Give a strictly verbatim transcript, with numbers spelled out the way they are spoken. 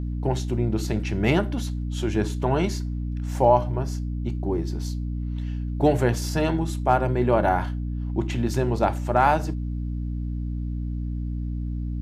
construindo sentimentos, sugestões, formas e coisas. Conversemos para melhorar. Utilizemos a frase